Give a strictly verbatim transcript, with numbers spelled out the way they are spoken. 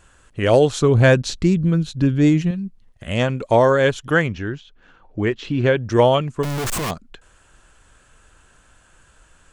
He also had Steedman's division and R S Granger's, which he had drawn from the front.